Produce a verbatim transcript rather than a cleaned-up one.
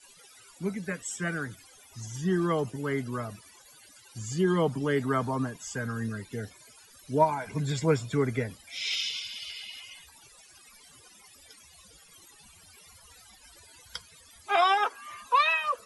Look at that centering. Zero blade rub. Zero blade rub on that centering right there. Why? We'll just listen to it again.